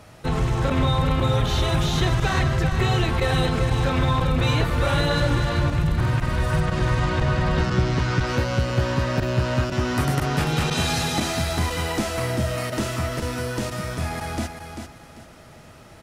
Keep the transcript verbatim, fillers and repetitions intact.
Come on, move, shift, shift back to good again. Come on, be a friend.